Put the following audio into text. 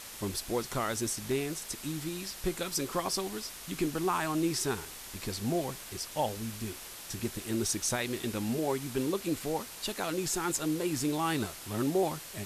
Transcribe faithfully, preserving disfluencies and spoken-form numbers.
From sports cars and sedans to E Vs, pickups, and crossovers, you can rely on Nissan, because more is all we do. To get the endless excitement and the more you've been looking for, check out Nissan's amazing lineup. Learn more at